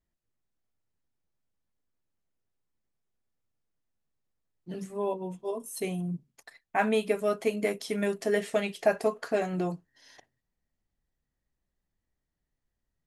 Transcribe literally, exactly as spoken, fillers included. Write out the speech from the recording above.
Vou, vou sim. Amiga, eu vou atender aqui meu telefone que tá tocando.